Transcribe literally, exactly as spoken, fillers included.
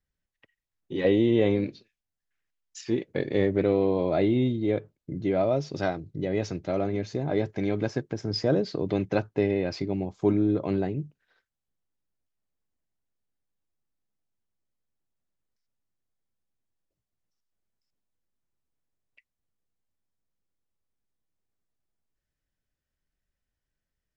Y ahí, en- sí, eh, eh, pero ahí lle- llevabas, o sea, ya habías entrado a la universidad, ¿habías tenido clases presenciales o tú entraste así como full online?